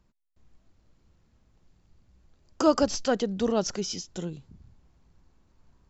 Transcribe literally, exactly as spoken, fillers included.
как отстать от дурацкой сестры